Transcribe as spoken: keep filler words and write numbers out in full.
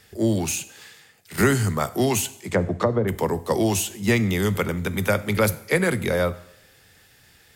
uusi ryhmä, uusi ikään kuin kaveriporukka, uusi jengi ympärille, mitä, mitä, minkälaista energiaa ja